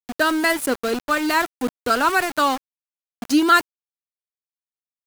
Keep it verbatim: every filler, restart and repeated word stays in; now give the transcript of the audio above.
Dumbbell सकयल पडल्यार फुट्टलो मरे तो. जिमात